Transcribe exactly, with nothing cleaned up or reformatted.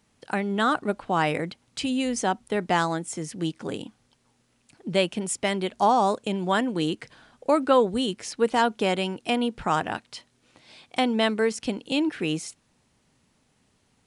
are not required to use up their balances weekly. They can spend it all in one week or go weeks without getting any product. And members can increase